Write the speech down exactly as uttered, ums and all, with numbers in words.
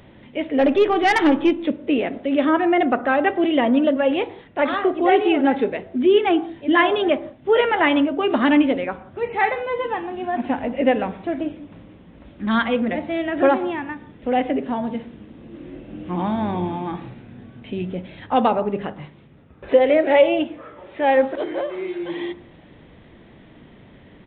इस लड़की को जो है ना हर चीज चुभती है, तो यहाँ पे मैंने बकायदा पूरी लाइनिंग लगवाई है ताकि इसको कोई चीज ना चुभे। जी नहीं, लाइनिंग है, पूरे में लाइनिंग है, कोई बहाना नहीं चलेगा। कोई थर्ड में से करने की बात। अच्छा इधर लाओ छोटी। हाँ एक मिनट, थोड़ा नहीं आना, थोड़ा ऐसे दिखाओ मुझे। हाँ ठीक है, और बाबा को दिखाते हैं। चलिए भाई सर